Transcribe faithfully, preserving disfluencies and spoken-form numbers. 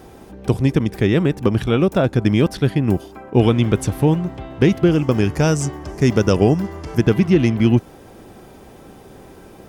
תוכנית המתקיימת במכללות האקדמיות לחינוך, אורנים בצפון, בית ברל במרכז, קי בדרום ודוד ילין בירושלים.